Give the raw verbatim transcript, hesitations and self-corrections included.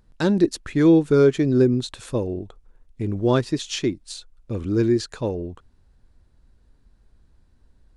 and its pure virgin limbs to fold in whitest sheets of lilies cold.